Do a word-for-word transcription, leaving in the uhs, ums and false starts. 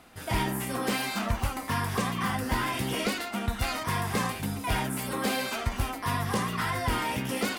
That's the way, uh-huh, uh-huh, I like it. Uh-huh, uh-huh, that's the way, uh-huh, I like it.